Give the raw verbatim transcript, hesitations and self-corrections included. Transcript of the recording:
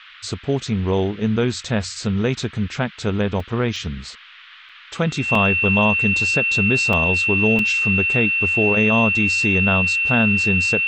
supporting role in those tests and later contractor-led operations. twenty-five B M A R C interceptor missiles were launched from the Cape before A R D C announced plans in September